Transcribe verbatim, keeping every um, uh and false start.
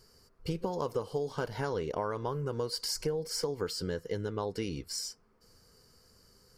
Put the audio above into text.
People of the Hulhud Heli are among the most skilled silversmith in the Maldives.